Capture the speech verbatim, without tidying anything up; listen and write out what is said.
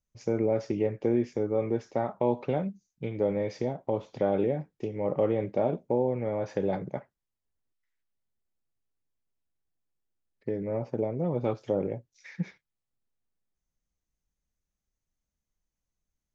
Entonces la siguiente dice, ¿dónde está Auckland? ¿Indonesia, Australia, Timor Oriental o Nueva Zelanda? ¿Qué es Nueva Zelanda o es Australia?